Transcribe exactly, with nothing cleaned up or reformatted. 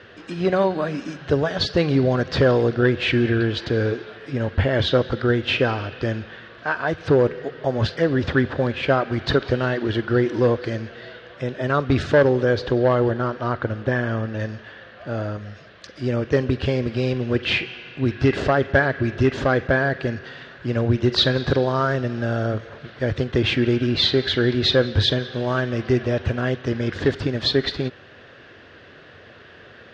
You know, the last thing you want to tell a great shooter is to, you know, pass up a great shot. And I, I thought almost every three-point shot we took tonight was a great look. And, and, and I'm befuddled as to why we're not knocking them down. And, um, you know, it then became a game in which we did fight back. We did fight back. And, you know, we did send them to the line. And uh, I think they shoot eighty-six or eighty-seven percent from the line. They did that tonight. They made fifteen of sixteen.